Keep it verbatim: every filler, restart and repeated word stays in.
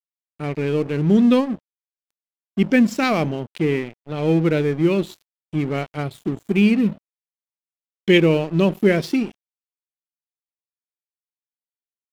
alrededor del mundo y pensábamos que la obra de Dios iba a sufrir, pero no fue así.